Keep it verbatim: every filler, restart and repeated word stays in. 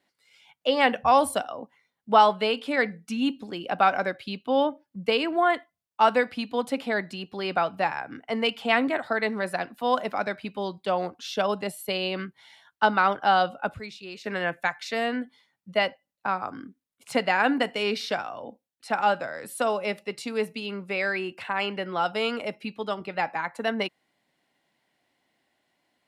And also, while they care deeply about other people, they want other people to care deeply about them. And they can get hurt and resentful if other people don't show the same amount of appreciation and affection that um, to them that they show to others. So if the two is being very kind and loving, if people don't give that back to them, they